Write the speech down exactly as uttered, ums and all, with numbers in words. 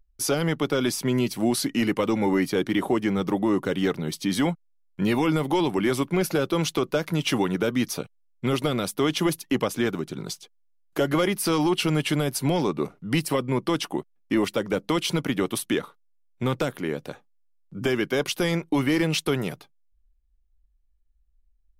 сами пытались сменить вуз или подумываете о переходе на другую карьерную стезю, невольно в голову лезут мысли о том, что так ничего не добиться. Нужна настойчивость и последовательность. Как говорится, лучше начинать с молоду, бить в одну точку, и уж тогда точно придет успех. Но так ли это? Дэвид Эпштейн уверен, что нет.